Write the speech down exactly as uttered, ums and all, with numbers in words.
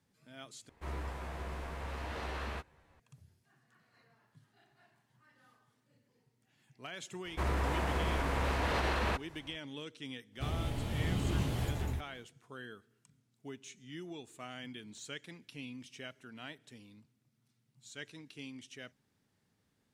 Outstanding. Last week, we began, we began looking at God's answer to Hezekiah's prayer, which you will find in Second Kings chapter nineteen. Second Kings chapter